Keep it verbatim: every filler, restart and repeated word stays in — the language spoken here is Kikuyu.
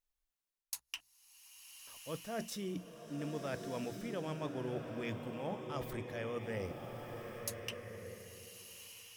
Otachi ni muthaki wa mupira wa maguru wi ngumo Afrika yothe.